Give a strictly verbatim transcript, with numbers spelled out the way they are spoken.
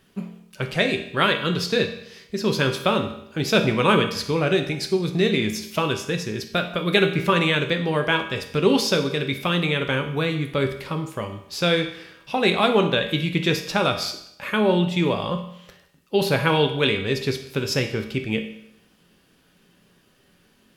Okay, right, understood. This all sounds fun. I mean, certainly when I went to school, I don't think school was nearly as fun as this is, but but we're going to be finding out a bit more about this, but also we're going to be finding out about where you've both come from. So, Holly, I wonder if you could just tell us how old you are, also how old William is, just for the sake of keeping it.